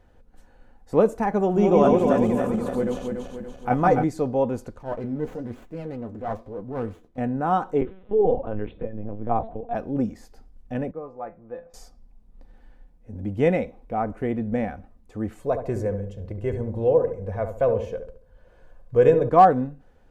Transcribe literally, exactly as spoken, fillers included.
So let's tackle the legal understanding of peace, which I might be so bold as to call a misunderstanding of the gospel at worst, and not a full understanding of the gospel at least. And it goes like this. In the beginning, God created man to reflect his image and to give him glory and to have fellowship. But in the garden,